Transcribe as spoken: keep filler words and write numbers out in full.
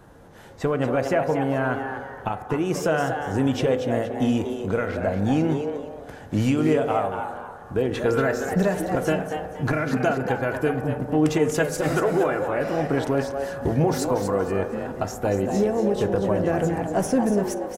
Сегодня в гостях у меня актриса замечательная и гражданин Юлия Алых. Да, Юлечка, здрасте. Здравствуйте. Это гражданка как-то получается совсем другое, поэтому пришлось в мужском роде оставить. Я вам очень это благодарна. Особенно в